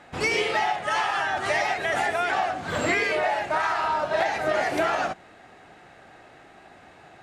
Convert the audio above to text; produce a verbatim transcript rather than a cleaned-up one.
¡Libertad de expresión! ¡Libertad de expresión!